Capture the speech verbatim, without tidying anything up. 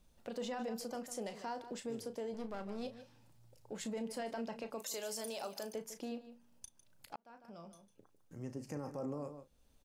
Protože já vím, co tam chci nechat, už vím, co ty lidi baví, už vím, co je tam tak jako přirozený, autentický a tak, no. Mě teďka napadlo,